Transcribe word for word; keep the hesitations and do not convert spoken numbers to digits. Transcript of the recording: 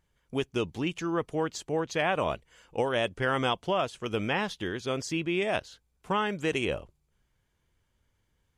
with the Bleacher Report Sports add-on, or add Paramount Plus for the Masters on C B S. Prime Video.